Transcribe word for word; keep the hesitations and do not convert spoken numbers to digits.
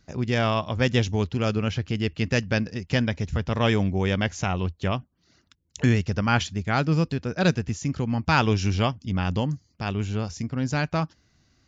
ugye a, a vegyesbolt tulajdonos, aki egyébként egyben Kennek egyfajta rajongója, megszállottja, ő egyébként a második áldozat, őt az eredeti szinkronban Pálos Zsuzsa, imádom, Pálos Zsuzsa szinkronizálta,